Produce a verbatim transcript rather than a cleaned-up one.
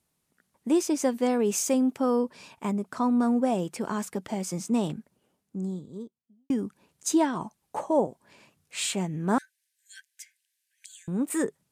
This is a very simple and common way to ask a person's name. 你 you 叫 call 什么 what 名字